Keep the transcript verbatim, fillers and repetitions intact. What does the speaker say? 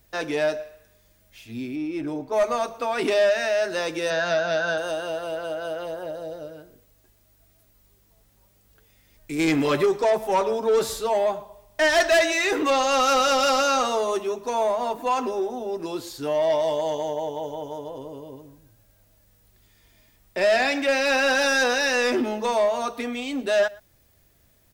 eleget, síruk alatt a jelleget. Én vagyok a falu rossza, de én vagyok a falu rossza. Engem mugat minden